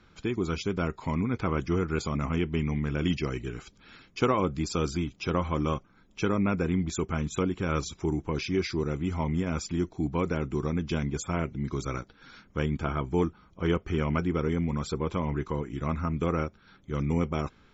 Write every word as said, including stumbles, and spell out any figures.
هفته گذشته در کانون توجه رسانه‌های بین‌المللی جای گرفت. چرا عادی سازی؟ چرا حالا؟ چرا نه در این بیست و پنج سالی که از فروپاشی شوروی حامی اصلی کوبا در دوران جنگ سرد می‌گذرد و این تحول آیا پیامدی برای مناسبات آمریکا و ایران هم دارد یا نوع برخورد